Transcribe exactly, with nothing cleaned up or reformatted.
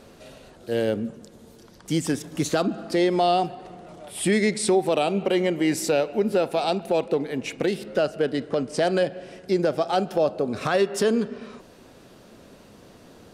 dieses Gesamtthema zügig so voranbringen, wie es unserer Verantwortung entspricht, dass wir die Konzerne in der Verantwortung halten